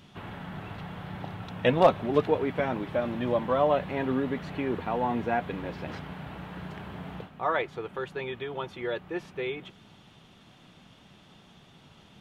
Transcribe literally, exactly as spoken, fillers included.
And look, look what we found. We found the new umbrella and a Rubik's Cube. How long's that been missing? All right, so the first thing to do once you're at this stage